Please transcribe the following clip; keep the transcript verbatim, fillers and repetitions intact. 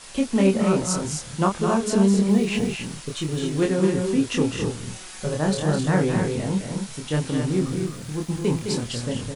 Kit made answers, not without some indignation, that she was a widow with three children, but that as to her marrying again, the gentleman knew he wouldn't think of such a thing.